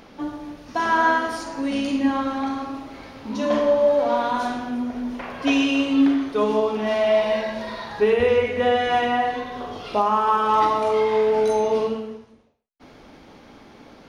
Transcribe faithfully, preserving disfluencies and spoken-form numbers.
Pasquina, Gioan, Tintone, Fede, Paolo.